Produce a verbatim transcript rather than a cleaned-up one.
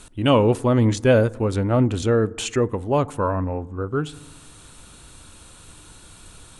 You know, Fleming's death was an undeserved stroke of luck for Arnold Rivers.